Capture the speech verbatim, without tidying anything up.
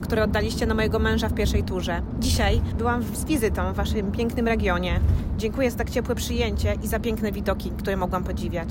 które oddaliście na mojego męża w pierwszej turze. Dzisiaj byłam z wizytą w waszym pięknym regionie. Dziękuję za tak ciepłe przyjęcie i za piękne widoki, które mogłam podziwiać.